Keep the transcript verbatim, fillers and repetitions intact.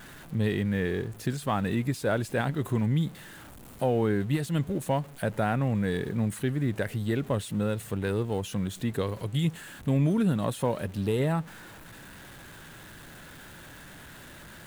med en øh, tilsvarende ikke særlig stærk økonomi. Og øh, vi har simpelthen brug for, at der er nogle, øh, nogle frivillige, der kan hjælpe os med at få lavet vores journalistik og, og give nogle muligheder også for at lære